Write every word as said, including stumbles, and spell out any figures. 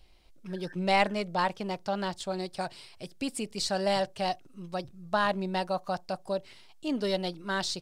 mondjuk mernéd bárkinek tanácsolni, hogyha egy picit is a lelke, vagy bármi megakadt, akkor induljon egy másik